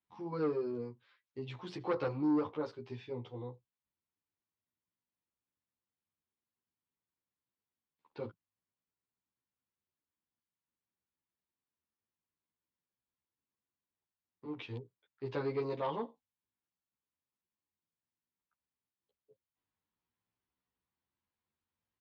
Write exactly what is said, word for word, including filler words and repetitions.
Du coup, ouais, heu et du coup, c'est quoi ta meilleure place que tu aies fait en tournant? Top. OK et tu avais gagné de l'argent?